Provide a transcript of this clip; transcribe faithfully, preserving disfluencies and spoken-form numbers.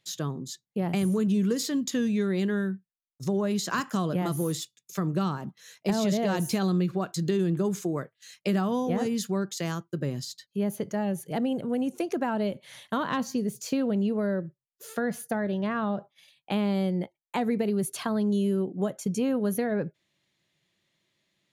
stones. Yes. And when you listen to your inner voice, I call it yes. my voice from God. It's oh, just it God telling me what to do and go for it. It always yep. works out the best. Yes, it does. I mean, when you think about it, I'll ask you this too, when you were first starting out and everybody was telling you what to do, was there a